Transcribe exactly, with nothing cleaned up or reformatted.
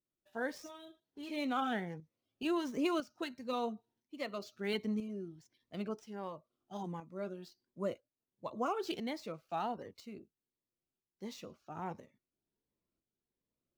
First song, he didn't honor him. He was he was quick to go. He got to go spread the news. Let me go tell all my brothers what. Why, why would you? And that's your father too. That's your father.